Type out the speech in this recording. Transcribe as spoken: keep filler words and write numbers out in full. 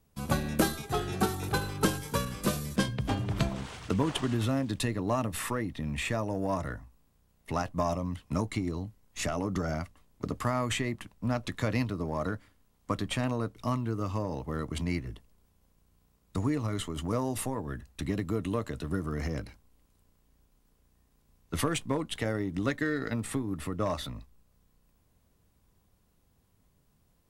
The boats were designed to take a lot of freight in shallow water. Flat bottoms, no keel, shallow draft, with a prow shaped not to cut into the water, but to channel it under the hull where it was needed. The wheelhouse was well forward to get a good look at the river ahead. The first boats carried liquor and food for Dawson.